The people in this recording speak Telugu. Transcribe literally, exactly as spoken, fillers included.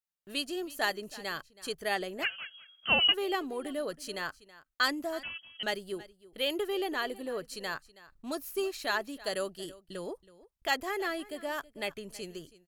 విజయం సాధించిన చిత్రాలైన రెండువేల మూడులో వచ్చిన అందాజ్ మరియు రెండువేల నాలుగులో వచ్చిన ముజ్సే షాదీ కరోగి లో కథానాయికగా నటించింది.